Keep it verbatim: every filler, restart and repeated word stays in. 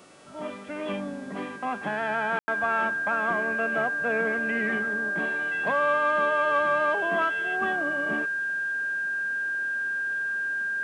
Or have I found another new? Oh, what will